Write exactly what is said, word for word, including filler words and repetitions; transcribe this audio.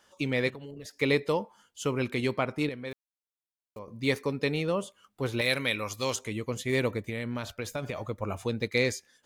y me dé como un esqueleto sobre el que yo partir. En vez de diez contenidos, pues leerme los dos que yo considero que tienen más prestancia o que por la fuente que es